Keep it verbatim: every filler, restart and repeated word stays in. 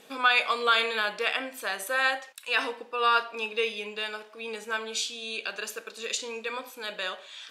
ho mají online na D M C Z. Já ho koupila někde jinde na takový neznámější adrese, protože ještě nikde moc nebyl.